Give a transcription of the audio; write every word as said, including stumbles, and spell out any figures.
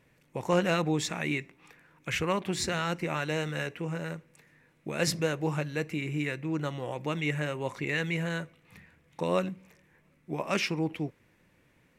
وقال أبو سعيد: أشراط الساعة علاماتها وأسبابها التي هي دون معظمها وقيامها. قال: وأشرط